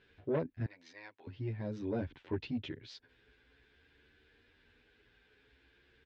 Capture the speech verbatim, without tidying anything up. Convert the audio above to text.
What an example he has left for teachers.